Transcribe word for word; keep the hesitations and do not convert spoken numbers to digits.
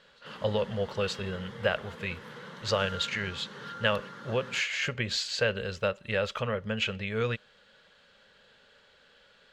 a lot more closely than that with the Zionist Jews. Now, what should be said is that, yeah, as Conrad mentioned, the early